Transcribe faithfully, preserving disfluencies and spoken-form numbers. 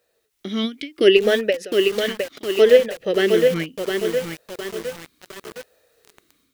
হওঁতে কলিমান বেজ কলিমান সকলোৱে নভবা নহয় ভবা নহয়